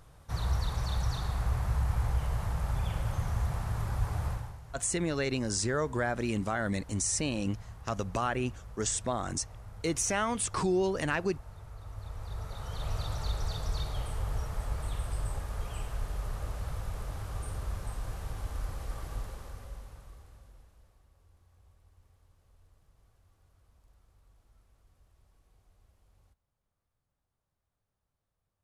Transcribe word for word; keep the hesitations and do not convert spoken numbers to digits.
Simulating a zero-gravity environment and seeing how the body responds. It sounds cool, and I would...